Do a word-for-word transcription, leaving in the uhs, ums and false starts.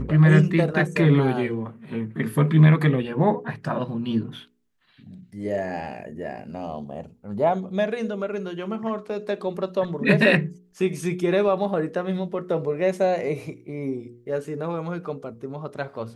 El primer artista que lo Internacional. llevó. Él, él fue el primero que lo llevó a Estados Unidos. Ya, ya, no, me, ya me rindo, me rindo. Yo mejor te, te compro tu hamburguesa. Si, si quieres, vamos ahorita mismo por tu hamburguesa y, y, y así nos vemos y compartimos otras cosas.